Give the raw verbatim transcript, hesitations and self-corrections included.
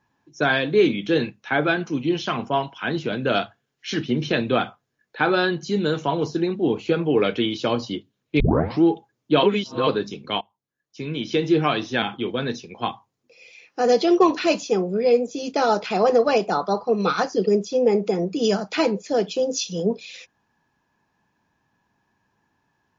在烈屿镇台湾驻军上方盘旋的视频片段，台湾金门防务司令部宣布了这一消息，并指出要立即的警告。请你先介绍一下有关的情况。好的，中共派遣无人机到台湾的外岛，包括马祖跟金门等地啊，探测军情。